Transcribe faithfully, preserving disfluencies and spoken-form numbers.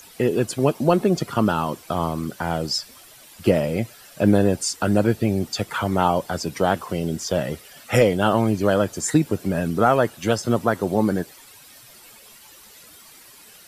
it, it's one, one thing to come out um, as gay, and then it's another thing to come out as a drag queen and say, hey, not only do I like to sleep with men, but I like dressing up like a woman.